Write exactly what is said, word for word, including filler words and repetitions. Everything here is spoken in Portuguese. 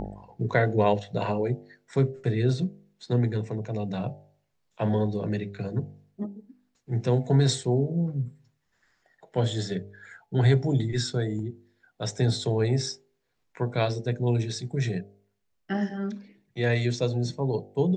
um cargo alto da Huawei, foi preso, se não me engano foi no Canadá, a mando americano. Uhum. Então começou, como posso dizer, um rebuliço aí, as tensões por causa da tecnologia cinco G. Uhum. E aí os Estados Unidos falou, todo